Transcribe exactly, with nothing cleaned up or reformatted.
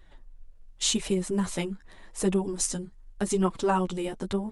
"She fears nothing," said Ormiston, as he knocked loudly at the door.